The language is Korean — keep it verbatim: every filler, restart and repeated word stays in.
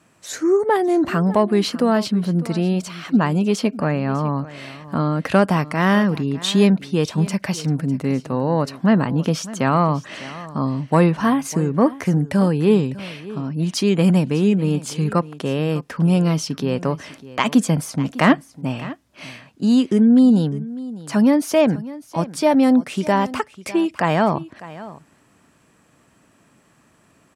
수많은 방법을 시도하신 분들이 참 많이 계실 거예요. 어, 그러다가 우리 지엠피에 정착하신 분들도 정말 많이 계시죠. 어, 월, 화, 수, 목, 금, 토, 일 어, 일주일 내내 매일매일 즐겁게 동행하시기에도 딱이지 않습니까? 네. 이은미님, 정연쌤, 어찌하면 귀가 탁 트일까요?